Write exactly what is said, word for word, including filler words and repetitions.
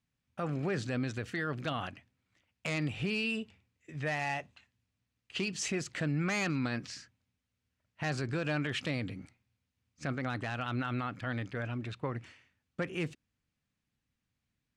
of wisdom is the fear of God. And he that keeps his commandments has a good understanding. Something like that. I'm, I'm not turning to it. I'm just quoting. But if